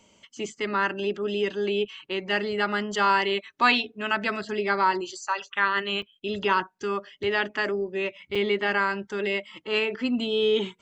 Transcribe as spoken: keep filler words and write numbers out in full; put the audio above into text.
sistemarli, pulirli e dargli da mangiare. Poi non abbiamo solo i cavalli, ci sta il cane, il gatto, le tartarughe, e le tarantole, e quindi